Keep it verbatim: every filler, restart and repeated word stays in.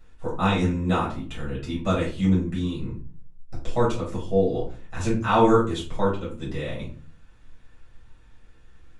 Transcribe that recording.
For I am not eternity, but a human being, a part of the whole, as an hour is part of the day.